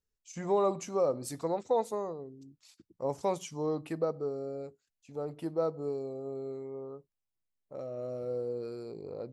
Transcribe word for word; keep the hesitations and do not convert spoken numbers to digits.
Suivant là où tu vas, mais c'est comme en France, hein. En France, tu vas au kebab, euh, tu vas à un kebab euh, euh,